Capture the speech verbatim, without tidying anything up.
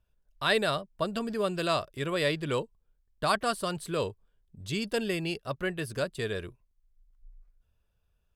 ఆయన పంతొమ్మిది వందల ఇరవై ఐదులో టాటా సన్స్లో జీతంలేని అప్రెంటిస్గా చేరారు.